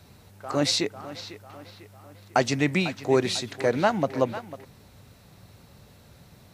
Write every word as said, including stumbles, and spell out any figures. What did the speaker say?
कंस अजनबी कोर सत करना मतलब